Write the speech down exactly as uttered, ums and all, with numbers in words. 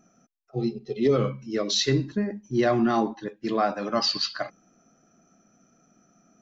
A l'interior i al centre hi ha un altre pilar de grossos carreus.